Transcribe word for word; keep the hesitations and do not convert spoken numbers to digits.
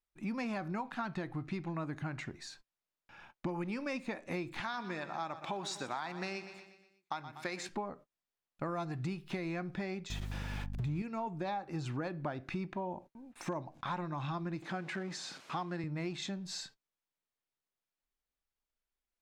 you may have no contact with people in other countries. But when you make a, a comment on a post that I make on Facebook or on the D K M page, do you know that is read by people from I don't know how many countries, how many nations?